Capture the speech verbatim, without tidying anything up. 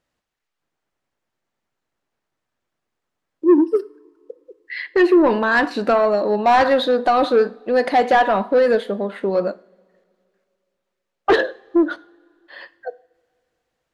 但是我妈知道了，我妈就是当时因为开家长会的时候说的。